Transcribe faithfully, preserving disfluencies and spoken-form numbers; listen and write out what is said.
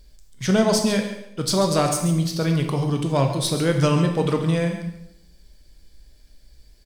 Víš, ono je vlastně docela vzácný mít tady někoho, kdo tu válku sleduje velmi podrobně